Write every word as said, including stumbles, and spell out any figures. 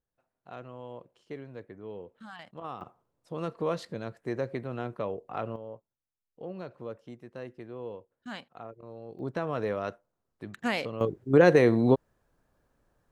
あの、聞けるんだけど、はい。まあ、そんな詳しくなくて、だけどなんか、おあの、音楽は聴いてたいけど、はい。あの、歌まではあって、はい。その、裏で動く